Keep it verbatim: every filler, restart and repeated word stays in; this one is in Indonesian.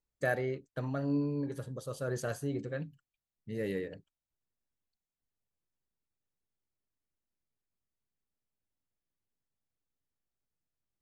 cari temen gitu, bersosialisasi gitu kan. Iya, iya, iya.